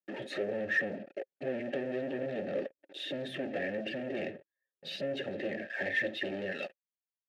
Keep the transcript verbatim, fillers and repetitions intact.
节目是位于东边东面的新宿白人厅店新桥店还是结业了。